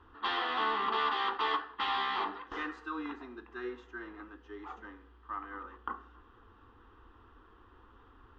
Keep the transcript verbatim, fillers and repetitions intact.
Again, still using the D string and the G string primarily.